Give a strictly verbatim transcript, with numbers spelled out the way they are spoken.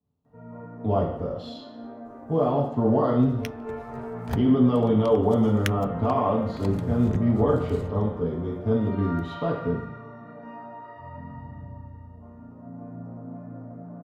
like this? Well, for one, even though we know women are not gods, they tend to be worshipped, don't they? They tend to be respected.